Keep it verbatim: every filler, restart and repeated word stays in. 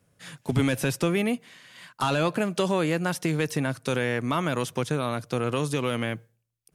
kúpime cestoviny, ale okrem toho jedna z tých vecí, na ktoré máme rozpočet a na ktoré rozdeľujeme